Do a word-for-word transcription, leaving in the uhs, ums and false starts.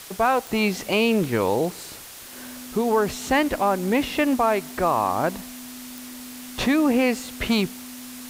about these angels who were sent on mission by God to his people